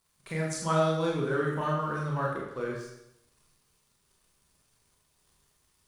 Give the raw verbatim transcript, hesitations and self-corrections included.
Can smilingly with every farmer in the marketplace.